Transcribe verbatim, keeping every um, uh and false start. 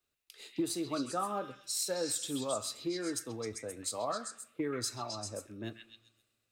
You see, when God says to us, here is the way things are, here is how I have meant